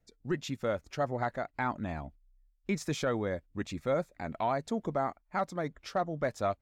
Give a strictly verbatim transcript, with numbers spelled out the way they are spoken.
Richie Firth Travel Hacker out now. It's the show where Richie Firth and I talk about how to make travel better